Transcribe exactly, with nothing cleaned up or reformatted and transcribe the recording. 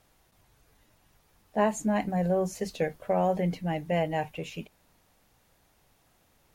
Last night my little sister crawled into my bed after she'd